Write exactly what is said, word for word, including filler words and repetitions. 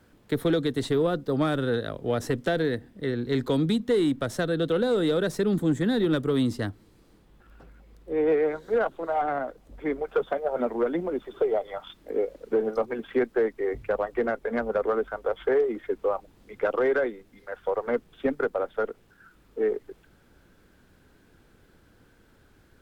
¿Qué fue lo que te llevó a tomar o aceptar el, el convite y pasar del otro lado y ahora ser un funcionario en la provincia? Eh, mira, fue una, sí, muchos años en el ruralismo, dieciséis años. Eh, desde el dos mil siete que, que arranqué en Ateneas de la Rural de Santa Fe, hice toda mi carrera y, y me formé siempre para ser... Eh,